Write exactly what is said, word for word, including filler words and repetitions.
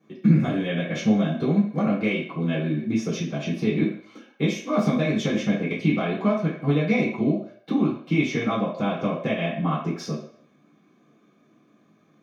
nagyon érdekes momentum. Van a Geico nevű biztosítási cégük, és azt mondták, és elismerték egy hibájukat, hogy, hogy a Geico túl későn adaptálta a telematicsot.